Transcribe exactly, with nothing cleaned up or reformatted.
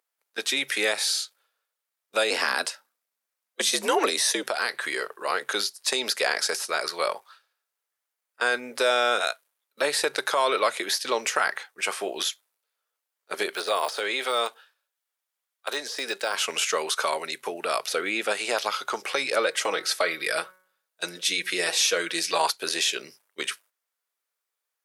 the G P S they had, which is normally super accurate, right? Because teams get access to that as well. And uh, they said the car looked like it was still on track, which I thought was a bit bizarre. So either... I didn't see the dash on Stroll's car when he pulled up, so either he had like a complete electronics failure and the G P S showed his last position, which